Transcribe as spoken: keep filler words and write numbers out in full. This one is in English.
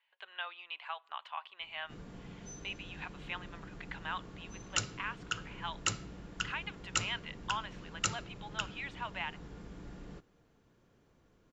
Let them know you need help not talking to him. Maybe you have a family member who could come out and be with, like, ask for help. Kind of demand it, honestly. Like, let people know, here's how bad it is.